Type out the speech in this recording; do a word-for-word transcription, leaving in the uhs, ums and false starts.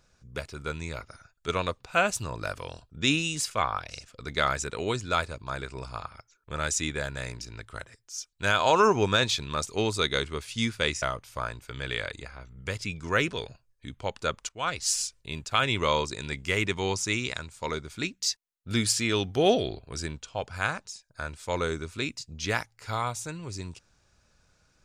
better than the other. But on a personal level, these five are the guys that always light up my little heart when I see their names in the credits. Now, honourable mention must also go to a few faces out find familiar. You have Betty Grable, who popped up twice in tiny roles in The Gay Divorcee and Follow the Fleet. Lucille Ball was in Top Hat and Follow the Fleet. Jack Carson was in